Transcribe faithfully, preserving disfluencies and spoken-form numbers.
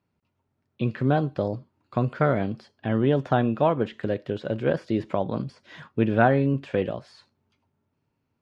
Incremental, concurrent, and real-time garbage collectors address these problems, with varying trade-offs.